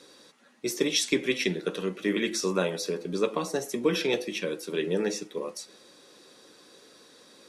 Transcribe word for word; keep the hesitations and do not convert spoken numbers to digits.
Исторические причины, которые привели к созданию Совета Безопасности, больше не отвечают современной ситуации.